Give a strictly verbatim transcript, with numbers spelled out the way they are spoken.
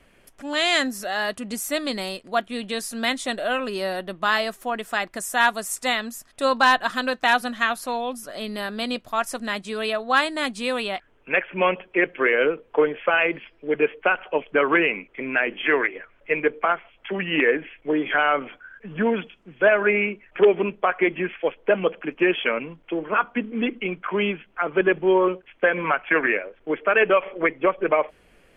Plans uh, to disseminate what you just mentioned earlier, the biofortified cassava stems, to about one hundred thousand households in uh, many parts of Nigeria. Why Nigeria? Next month, April, coincides with the start of the rain in Nigeria. In the past two years, we have used very proven packages for stem multiplication to rapidly increase available stem materials. We started off with just about